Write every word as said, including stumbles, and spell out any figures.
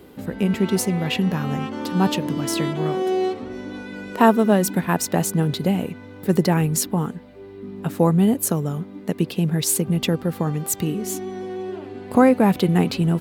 for introducing Russian ballet to much of the Western world. Pavlova is perhaps best known today for The Dying Swan, a four-minute solo that became her signature performance piece. Choreographed in nineteen oh